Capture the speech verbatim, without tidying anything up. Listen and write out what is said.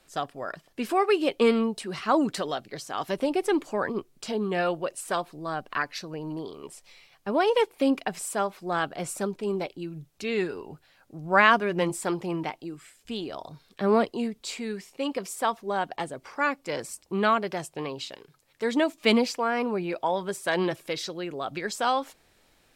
self-worth. Before we get into how to love yourself, I think it's important to know what self-love actually means. I want you to think of self-love as something that you do rather than something that you feel. I want you to think of self-love as a practice, not a destination. There's no finish line where you all of a sudden officially love yourself.